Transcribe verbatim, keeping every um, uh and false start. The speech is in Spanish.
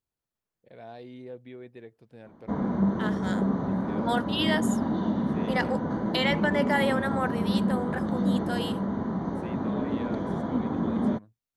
Era ahí al vivo y directo, tenía el perro Ajá. líquido. Mordidas. Mira, Sí, u- era el pan de cada día una mordidita, un rasguñito ahí. sí, no, y a veces con limón encima.